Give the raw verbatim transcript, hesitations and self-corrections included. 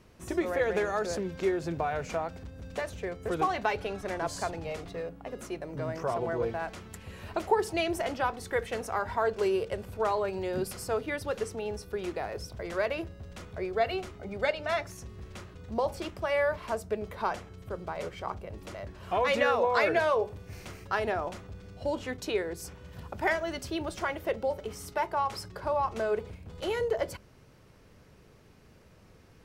To be fair, there are some gears in BioShock. That's true. There's probably Vikings in an upcoming game, too. I could see them going somewhere with that. Of course, names and job descriptions are hardly enthralling news, so here's what this means for you guys. Are you ready? Are you ready? Are you ready, Max? Multiplayer has been cut from BioShock Infinite. Oh, I know, Lord. I know, I know. Hold your tears. Apparently, the team was trying to fit both a Spec Ops co-op mode and a